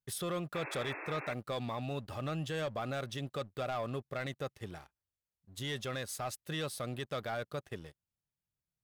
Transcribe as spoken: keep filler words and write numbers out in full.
ଈଶ୍ୱରଙ୍କ ଚରିତ୍ର ତାଙ୍କ ମାମୁଁ ଧନଞ୍ଜୟ ବାନାର୍ଜୀଙ୍କ ଦ୍ୱାରା ଅନୁପ୍ରାଣିତ ଥିଲା, ଯିଏ ଜଣେ ଶାସ୍ତ୍ରୀୟ ସଙ୍ଗୀତ ଗାୟକ ଥିଲେ ।